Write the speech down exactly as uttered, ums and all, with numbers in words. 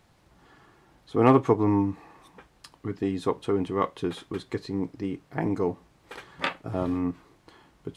So another problem with these opto interrupters was getting the angle um,